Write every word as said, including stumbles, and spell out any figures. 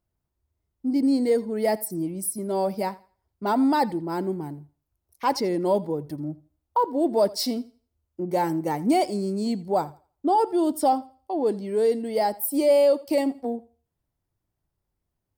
Ndị niile hụrụ ya tinyere isi n'ọhịa, ma mmadụ ma anụmanụ. Ha chere na ọ bụ ọdụm. Ọ bụ ụbọchị nganga nye ịnyịnya ibu a. N'obi ụtọ, o weliri elu ya tie oke mkpu.